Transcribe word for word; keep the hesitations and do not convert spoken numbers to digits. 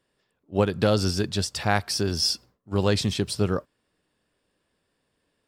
what it does is it just taxes relationships that are